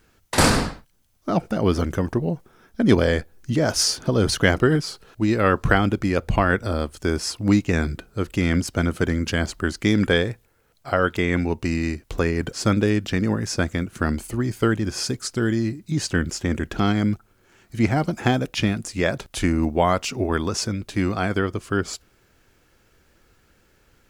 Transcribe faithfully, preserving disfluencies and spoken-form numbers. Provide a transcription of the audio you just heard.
Well, that was uncomfortable. Anyway, yes, hello Scrappers. We are proud to be a part of this weekend of games benefiting Jasper's Game Day. Our game will be played Sunday, January second from three thirty to six thirty Eastern Standard Time. If you haven't had a chance yet to watch or listen to either of the first